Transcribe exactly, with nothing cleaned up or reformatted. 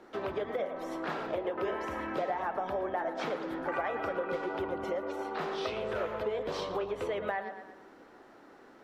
Doing your lips and the whips, better have a whole lot of chips, cause I ain't for no nigga giving tips. She's a bitch when you say man.